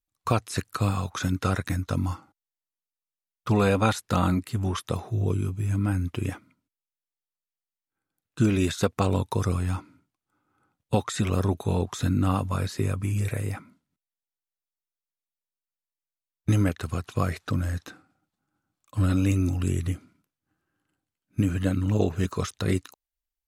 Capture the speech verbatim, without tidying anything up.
katsekaauksen tarkentama, tulee vastaan kivusta huojuvia mäntyjä. Kylissä palokoroja, oksilla rukouksen naavaisia viirejä. Nimet ovat vaihtuneet. Olen linguliidi. Nyhdän louhikosta itku.